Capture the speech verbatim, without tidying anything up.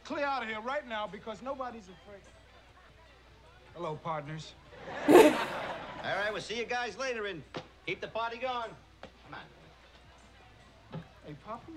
Clear out of here right now because nobody's afraid. Hello, partners. All right, we'll see you guys later and keep the party going. Come on. Hey, Papa.